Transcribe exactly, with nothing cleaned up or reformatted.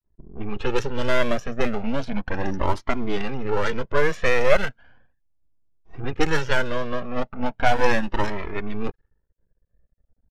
Y muchas veces no nada más es del uno, sino que del dos también. Y digo, ay, no puede ser. ¿Sí me entiendes? O sea, no, no, no, no cabe dentro de, de mi